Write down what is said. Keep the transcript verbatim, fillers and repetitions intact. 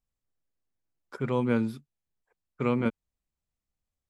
그러면서 그러면